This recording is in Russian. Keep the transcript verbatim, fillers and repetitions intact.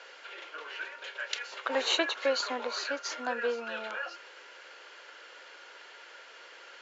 включить песню лисицына без нее